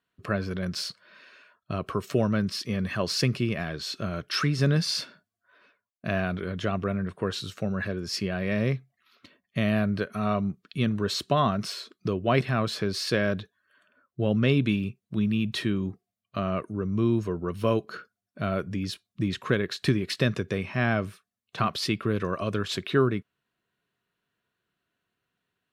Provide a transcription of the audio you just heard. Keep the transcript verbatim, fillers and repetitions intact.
the president's uh, performance in Helsinki as uh, treasonous. And uh, John Brennan, of course, is former head of the C I A. And um, in response, the White House has said, well, maybe we need to uh, remove or revoke uh, these these critics to the extent that they have top secret or other security